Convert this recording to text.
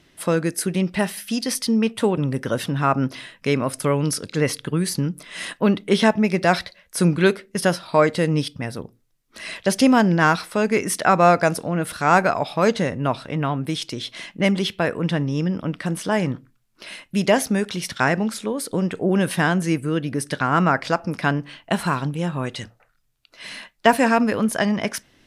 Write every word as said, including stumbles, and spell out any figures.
Folge zu den perfidesten Methoden gegriffen haben. Game of Thrones lässt grüßen. Und ich habe mir gedacht, zum Glück ist das heute nicht mehr so. Das Thema Nachfolge ist aber ganz ohne Frage auch heute noch enorm wichtig, nämlich bei Unternehmen und Kanzleien. Wie das möglichst reibungslos und ohne fernsehwürdiges Drama klappen kann, erfahren wir heute. Dafür haben wir uns einen Experten